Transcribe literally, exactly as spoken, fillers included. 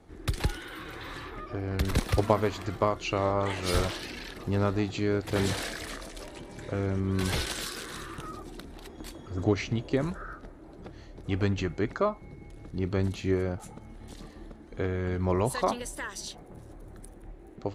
y, obawiać dbacza, że nie nadejdzie ten y, z głośnikiem, nie będzie byka, nie będzie y, molocha. Po,